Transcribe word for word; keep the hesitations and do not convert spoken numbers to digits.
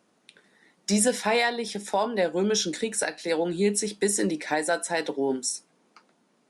Diese feierliche Form der römischen Kriegserklärung hielt sich bis in die Kaiserzeit Roms.